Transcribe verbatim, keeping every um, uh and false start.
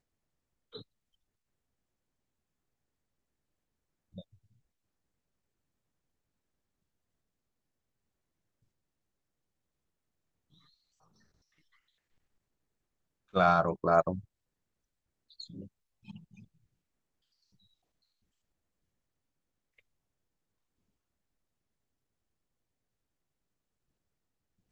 Claro, claro. Sí.